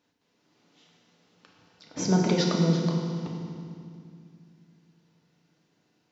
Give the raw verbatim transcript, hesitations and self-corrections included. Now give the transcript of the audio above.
смотрешка музыка